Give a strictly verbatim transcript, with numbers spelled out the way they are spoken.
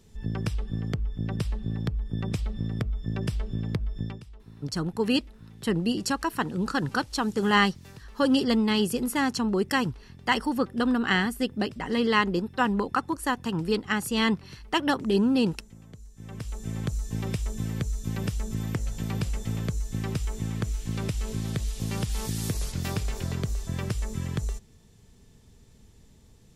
Chống Covid, chuẩn bị cho các phản ứng khẩn cấp trong tương lai. Hội nghị lần này diễn ra trong bối cảnh tại khu vực Đông Nam Á, dịch bệnh đã lây lan đến toàn bộ các quốc gia thành viên a sê an, tác động đến nền